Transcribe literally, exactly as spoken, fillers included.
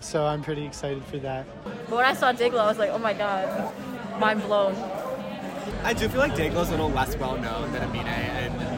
So I'm pretty excited for that. But when I saw Dayglow, I was like, oh my god, mind blown. I do feel like Dayglow is a little less well known than Amine, and